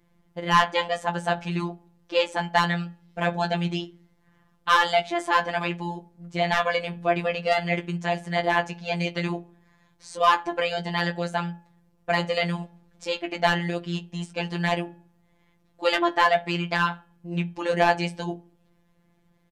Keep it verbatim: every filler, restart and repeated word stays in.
రాజ్యాంగ సభ సభ్యులు కె సంతానం ప్రబోధమిది. ఆ లక్ష్య సాధన వైపు జనావళిని వడివడిగా నడిపించాల్సిన రాజకీయ నేతలు స్వార్థ ప్రయోజనాల కోసం ప్రజలను చీకటిదారుల్లోకి తీసుకెళ్తున్నారు. కులమతాల పేరిట నిప్పులు రాజేస్తూ